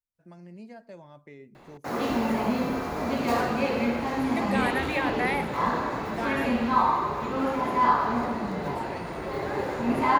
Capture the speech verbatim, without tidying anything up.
मांगने नहीं जाते वहाँ पे जो गाना भी आता है।